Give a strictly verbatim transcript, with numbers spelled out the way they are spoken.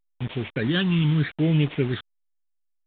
в состоянии ему исполниться